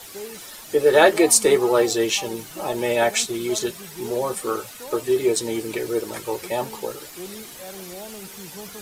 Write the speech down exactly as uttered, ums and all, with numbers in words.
If it had good stabilization, I may actually use it more for, for videos and even get rid of my Go camcorder.